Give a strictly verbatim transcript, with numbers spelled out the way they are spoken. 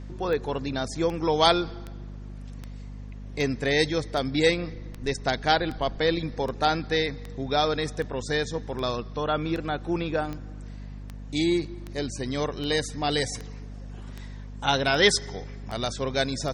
grupo de coordinación global, entre ellos también destacar el papel importante jugado en este proceso por la doctora Mirna Cunningham y el señor Les Maleser. Agradezco a las organizaciones